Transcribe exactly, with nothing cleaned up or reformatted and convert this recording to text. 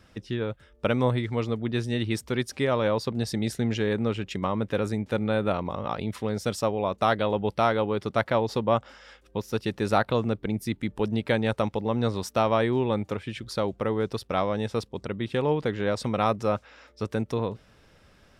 Pre mnohých možno bude znieť historicky, ale ja osobne si myslím, že jedno, že či máme teraz internet a, má, a influencer sa volá tak alebo tak, alebo je to taká osoba, v podstate tie základné princípy podnikania tam podľa mňa zostávajú, len trošičku sa upravuje to správanie sa spotrebiteľov, takže ja som rád za, za tento